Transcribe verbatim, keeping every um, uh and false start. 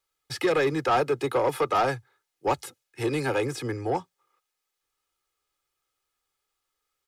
Hvad sker der inde i dig, da det går op for dig? What? Henning har ringet til min mor?